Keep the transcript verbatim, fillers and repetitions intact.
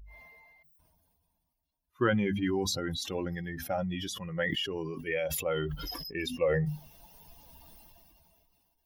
For any of you also installing a new fan, you just want to make sure that the airflow is flowing